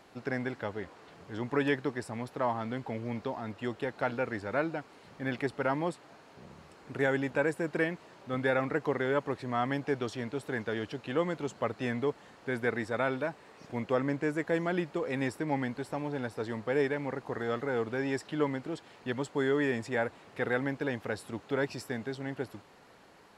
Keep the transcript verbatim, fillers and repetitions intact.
El Tren del Café es un proyecto que estamos trabajando en conjunto Antioquia, Caldas, Risaralda, en el que esperamos rehabilitar este tren, donde hará un recorrido de aproximadamente doscientos treinta y ocho kilómetros partiendo desde Risaralda, puntualmente desde Caimalito. En este momento estamos en la estación Pereira, hemos recorrido alrededor de diez kilómetros y hemos podido evidenciar que realmente la infraestructura existente es una infraestructura